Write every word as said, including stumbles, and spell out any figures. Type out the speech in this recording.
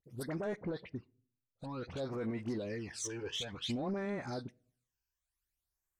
זה גם די אקלקטי. זאת אומרת, חבר'ה מגילאי עשרים ושבע שמונה עד